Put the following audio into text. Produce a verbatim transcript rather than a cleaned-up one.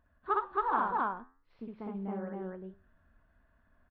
"Ha, ha!" she sang merrily.